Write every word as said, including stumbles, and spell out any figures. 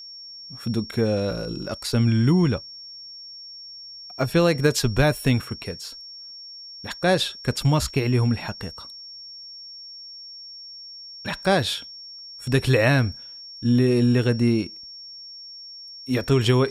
في دوك الأقسام الأولى. I feel like that's a bad thing for kids. لحقاش كتماسكي عليهم الحقيقة. لحقاش في داك العام اللي اللي غادي يعطيو الجوائز